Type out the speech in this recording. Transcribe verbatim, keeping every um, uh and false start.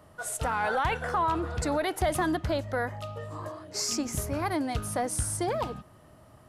Starlight, come. Do what it says on the paper. She said, and it says sit.